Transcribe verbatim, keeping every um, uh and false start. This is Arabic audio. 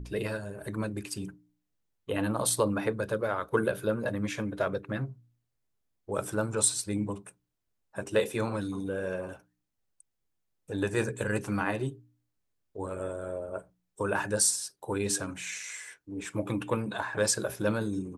تلاقيها اجمد بكتير. يعني انا اصلا بحب اتابع كل افلام الانيميشن بتاع باتمان وافلام جاستس ليج برضه. هتلاقي فيهم ال- ال- الريتم عالي و... والاحداث كويسه، مش مش ممكن تكون احداث الافلام